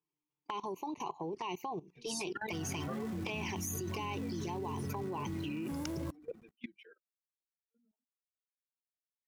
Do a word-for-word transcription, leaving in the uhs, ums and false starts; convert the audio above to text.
八號風球好大風，堅尼地城爹核士街而家橫風橫雨。